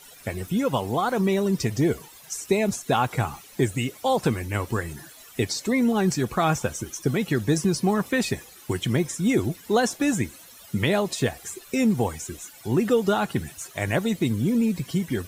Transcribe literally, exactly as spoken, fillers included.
And if you have a lot of mailing to do, Stamps dot com is the ultimate no-brainer. It streamlines your processes to make your business more efficient, which makes you less busy. Mail checks, invoices, legal documents, and everything you need to keep your